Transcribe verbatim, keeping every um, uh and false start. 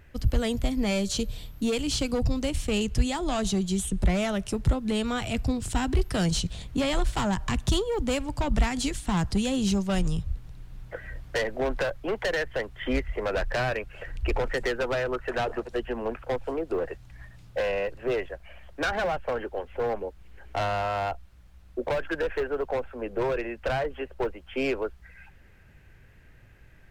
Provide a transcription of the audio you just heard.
pela internet e ele chegou com defeito e a loja disse para ela que o problema é com o fabricante. E aí ela fala, a quem eu devo cobrar de fato? E aí, Giovanni? Pergunta interessantíssima da Karen, que com certeza vai elucidar a dúvida de muitos consumidores. É, veja, na relação de consumo, ah, o Código de Defesa do Consumidor, ele traz dispositivos